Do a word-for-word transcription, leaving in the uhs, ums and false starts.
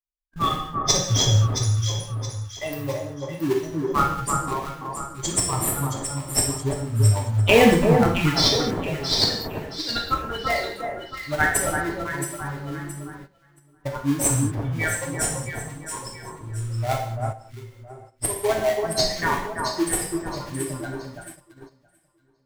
And the more concerned gets when I when I when I when I when I so go ahead and check out.